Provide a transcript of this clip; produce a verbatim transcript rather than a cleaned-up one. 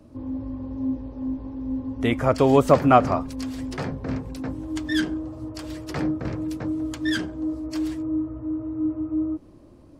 देखा तो वो सपना था।